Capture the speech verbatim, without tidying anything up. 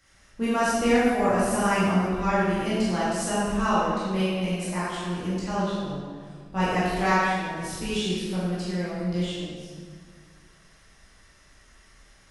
We must therefore assign on the part of the intellect some power to make things actually intelligible, by abstraction of the species from material conditions.